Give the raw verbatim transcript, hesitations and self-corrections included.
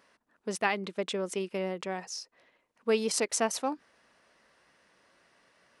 was that individual's ego address. Were you successful?